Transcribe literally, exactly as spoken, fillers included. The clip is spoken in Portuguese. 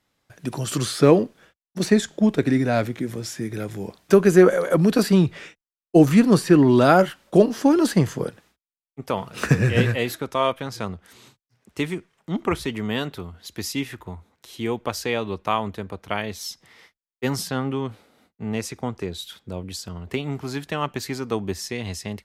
de construção, você escuta aquele grave que você gravou. Então, quer dizer, é, é muito assim, ouvir no celular com fone ou sem fone. Então, é, é isso que eu tava pensando. Teve um procedimento específico que eu passei a adotar um tempo atrás, pensando nesse contexto da audição. Tem, inclusive tem uma pesquisa da U B C recente,